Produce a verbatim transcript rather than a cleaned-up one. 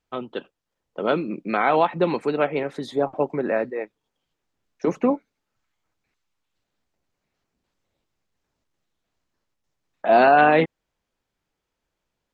هانتر. تمام، معاه واحدة المفروض رايح ينفذ فيها حكم الإعدام. شفته؟ آه